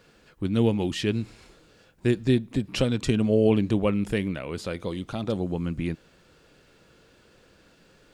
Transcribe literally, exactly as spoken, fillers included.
with no emotion. They, they, they're trying to turn them all into one thing now. It's like, oh, you can't have a woman being...